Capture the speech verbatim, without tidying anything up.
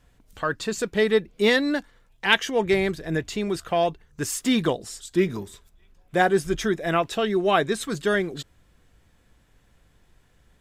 participated in actual games, and the team was called the Steagles. Steagles. That is the truth, and I'll tell you why. This was during...